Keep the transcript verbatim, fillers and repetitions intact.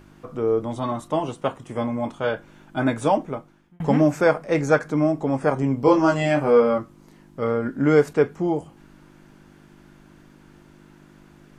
De, dans un instant, j'espère que tu vas nous montrer un exemple. Mm-hmm. Comment faire exactement, comment faire d'une bonne manière euh, euh, l'E F T pour